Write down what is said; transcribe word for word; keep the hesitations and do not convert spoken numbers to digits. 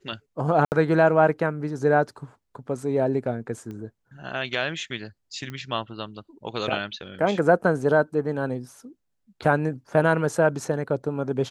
mı? O Arda Güler varken bir Ziraat Kup- Kupası geldi kanka sizde. Ha, gelmiş miydi? Silmiş hafızamdan. O kadar Ka- Kanka önemsememiş. zaten Ziraat dediğin hani s- kendi Fener mesela bir sene katılmadı.